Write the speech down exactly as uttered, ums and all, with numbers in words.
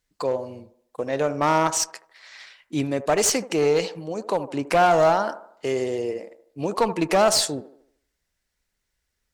con, con Elon Musk, y me parece que es muy complicada, eh, muy complicada su